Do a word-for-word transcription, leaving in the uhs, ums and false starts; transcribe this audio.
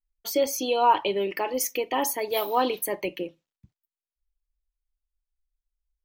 Negoziazioa edo elkarrizketa zailagoa litzateke.